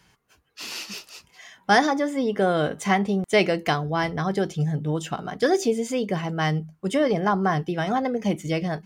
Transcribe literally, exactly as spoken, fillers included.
反正它就是一个餐厅，这个港湾，然后就停很多船嘛，就是其实是一个还蛮我觉得有点浪漫的地方，因为它那边可以直接看